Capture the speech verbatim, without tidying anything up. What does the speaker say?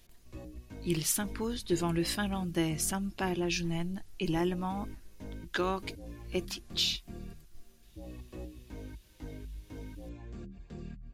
Il s'impose devant le Finlandais Samppa Lajunen et l'Allemand Georg Hettich.